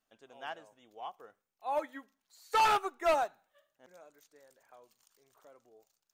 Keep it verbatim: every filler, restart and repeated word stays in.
And then oh, that no. is the Whopper. Oh, you son of a gun! You don't understand how incredible